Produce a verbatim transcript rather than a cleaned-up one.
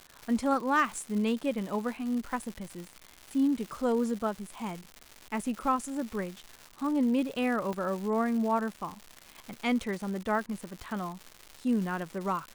until at last the naked and overhanging precipices seemed to close above his head, as he crosses a bridge hung in mid-air over a roaring waterfall, and enters on the darkness of a tunnel hewn out of the rock.